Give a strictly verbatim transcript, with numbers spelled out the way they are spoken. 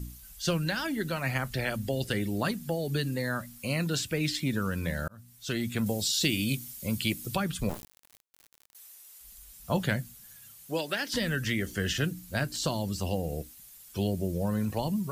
So now you're going to have to have both a light bulb in there and a space heater in there so you can both see and keep the pipes warm. Okay. Well, that's energy efficient. That solves the whole global warming problem.